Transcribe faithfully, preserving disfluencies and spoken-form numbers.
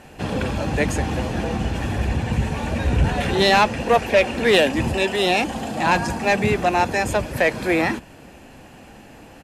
तो आप देख सकते हो ये यहाँ पूरा फैक्ट्री है, जितने भी हैं यहाँ जितने भी बनाते हैं सब फैक्ट्री हैं।